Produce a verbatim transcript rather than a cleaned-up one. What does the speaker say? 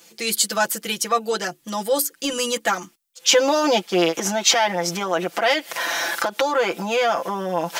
две тысячи двадцать третьего года, но ВОС и ныне там. Чиновники изначально сделали проект, который не